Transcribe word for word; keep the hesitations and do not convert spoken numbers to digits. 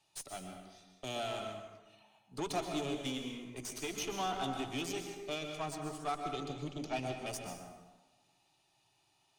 an. Ähm, dort habt ihr den Extremschwimmer André Würsig äh, quasi befragt oder interviewt und Reinhold Messner.